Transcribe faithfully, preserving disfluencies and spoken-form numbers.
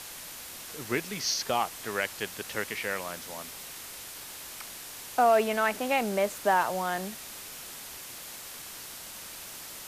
Ridley Scott directed the Turkish Airlines one. Oh, you know, I think I missed that one.